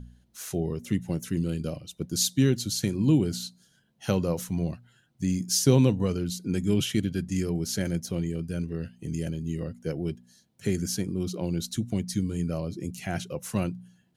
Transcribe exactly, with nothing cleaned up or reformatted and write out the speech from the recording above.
for three point three million dollars. But the Spirits of Saint Louis held out for more. The Silna brothers negotiated a deal with San Antonio, Denver, Indiana, New York that would pay the Saint Louis owners two point two million dollars in cash up front